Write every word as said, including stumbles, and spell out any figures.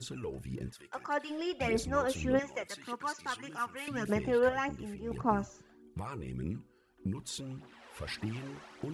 Accordingly, there is no assurance that the proposed public offering will materialize in due course. Wahrnehmen, nutzen, verstehen und